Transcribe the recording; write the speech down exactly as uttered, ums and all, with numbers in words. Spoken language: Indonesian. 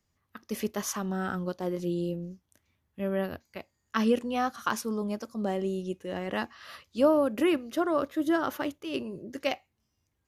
aktivitas sama anggota Dream. Bener-bener kayak akhirnya kakak sulungnya tuh kembali gitu. Akhirnya yo Dream coro cuja fighting itu kayak